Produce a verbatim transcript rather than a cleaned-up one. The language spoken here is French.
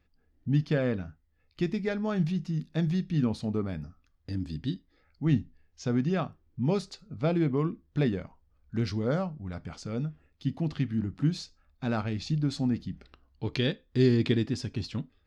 Michael, qui est également M V P dans son domaine. M V P? Oui, ça veut dire Most Valuable Player, le joueur ou la personne qui contribue le plus à la réussite de son équipe. Ok, et quelle était sa question?